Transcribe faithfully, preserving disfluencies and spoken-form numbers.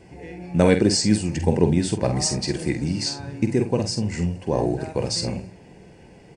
Não é preciso de compromisso para me sentir feliz e ter o coração junto a outro coração.